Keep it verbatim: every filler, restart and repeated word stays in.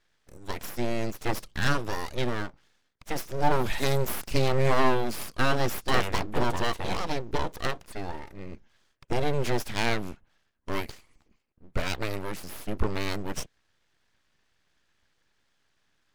vaccines, just all that, you know, just little hints, cameos, all this stuff that built up, you know, they built up to it, and they didn't just have, like, Batman versus Superman, which